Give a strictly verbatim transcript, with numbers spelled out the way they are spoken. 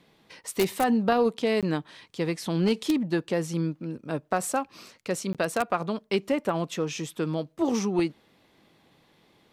Stéphane Bahoken, qui avec son équipe de Kasim Passa, Kassim Passa, pardon, était à Antioche justement pour jouer.